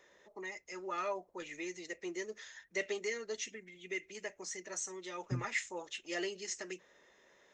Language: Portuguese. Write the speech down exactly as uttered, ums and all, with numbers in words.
Né? É o álcool, às vezes, dependendo, dependendo do tipo de bebida, a concentração de álcool é mais forte. E além disso, também